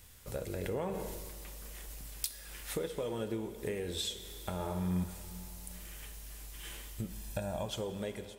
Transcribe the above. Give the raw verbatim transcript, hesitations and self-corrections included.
that later on. First, what I want to do is um, uh, also make it